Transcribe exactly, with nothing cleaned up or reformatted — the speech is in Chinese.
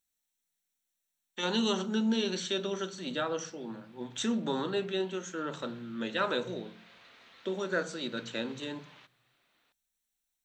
对啊，那个那那些都是自己家的树嘛。我其实我们那边就是很每家每户都会在自己的田间